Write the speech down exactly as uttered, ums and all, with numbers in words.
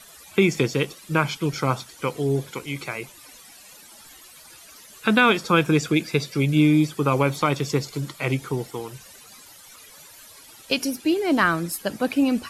please visit national trust dot org dot U K. And now it's time for this week's history news with our website assistant Eddie Cawthorne. It has been announced that Buckingham